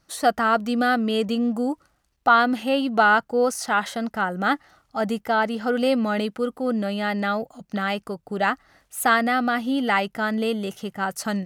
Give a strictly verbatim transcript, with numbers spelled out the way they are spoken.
शताब्दीमा मेदिङ्गू पाम्हेइबाको शासनकालमा अधिकारीहरूले मणिपुरको नयाँ नाउँ अपनाएको कुरा सानामाही लाइकानले लेखेका छन्।